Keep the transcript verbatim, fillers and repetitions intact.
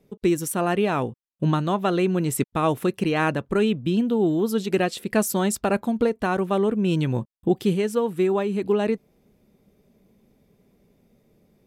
do piso salarial. Uma nova lei municipal foi criada proibindo o uso de gratificações para completar o valor mínimo, o que resolveu a irregularidade.